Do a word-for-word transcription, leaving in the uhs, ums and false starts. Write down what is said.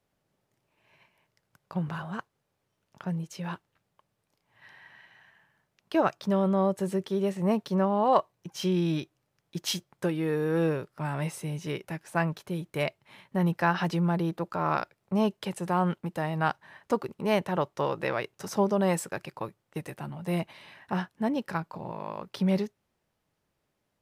こんばんは、こんにちは。今日は昨日の続きですね。昨日いちいちという、まあ、メッセージたくさん来ていて、何か始まりとかね、決断みたいな、特にねタロットではソードのエースが結構出てたので、あ、何かこう決める